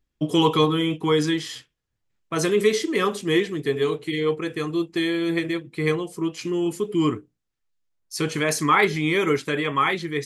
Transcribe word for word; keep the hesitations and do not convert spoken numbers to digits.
colocando em coisas, fazendo investimentos mesmo, entendeu? Que eu pretendo ter, render, que rendam frutos no futuro. Se eu tivesse mais dinheiro, eu estaria mais